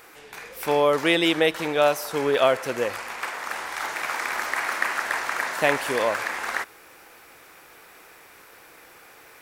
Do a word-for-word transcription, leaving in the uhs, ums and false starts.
for really making us who we are today. Thank you all.